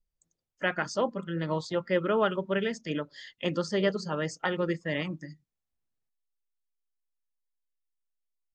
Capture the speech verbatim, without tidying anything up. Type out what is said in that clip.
fracasó porque el negocio quebró o algo por el estilo. Entonces ya tú sabes, algo diferente.